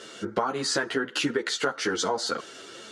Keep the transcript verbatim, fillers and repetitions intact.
body-centered cubic structures also.